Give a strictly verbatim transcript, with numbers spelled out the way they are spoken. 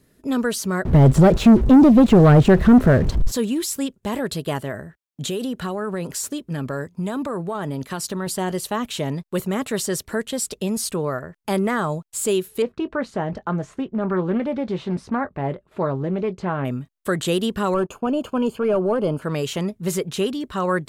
Number smart beds let you individualize your comfort, so you sleep better together. J D Power ranks Sleep Number number one in customer satisfaction with mattresses purchased in-store. And now, save fifty percent on the Sleep Number Limited Edition Smart Bed for a limited time. For J D Power twenty twenty-three award information, visit j d power